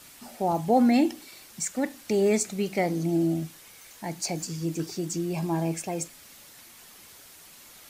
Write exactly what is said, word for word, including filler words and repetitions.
ख्वाबों में इसको टेस्ट भी कर लें। अच्छा जी, ये देखिए जी हमारा एक स्लाइस